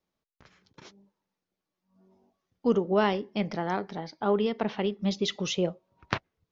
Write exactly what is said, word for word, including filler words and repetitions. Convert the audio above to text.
Uruguai, entre d'altres, hauria preferit més discussió.